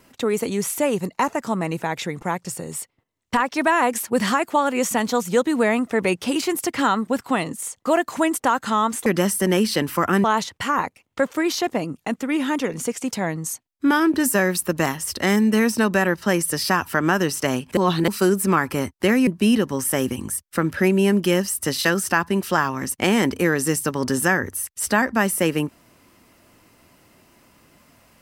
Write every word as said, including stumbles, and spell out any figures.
Factories that use safe and ethical manufacturing practices. Pack your bags with high-quality essentials you'll be wearing for vacations to come with Quince. Go to quince.com your destination for un- slash pack for free shipping and three sixty returns. Mom deserves the best, and there's no better place to shop for Mother's Day than Whole Foods Market. They're unbeatable savings, from premium gifts to show-stopping flowers and irresistible desserts. Start by saving